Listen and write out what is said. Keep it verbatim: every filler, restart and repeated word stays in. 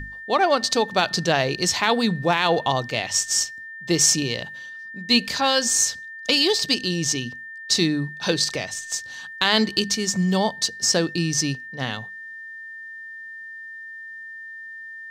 What I want to talk about today is how we wow our guests this year, because it used to be easy to host guests, and it is not so easy now.